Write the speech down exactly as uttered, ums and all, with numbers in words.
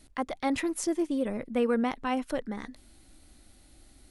At the entrance to the theater, they were met by a footman.